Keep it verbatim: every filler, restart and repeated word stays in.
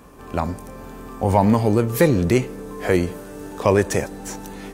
land. Og vannet holder veldig høy kvalitet.